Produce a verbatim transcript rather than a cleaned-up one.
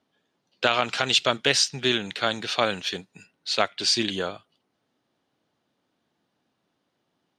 „Daran kann ich beim besten Willen keinen Gefallen finden“, sagte Silja.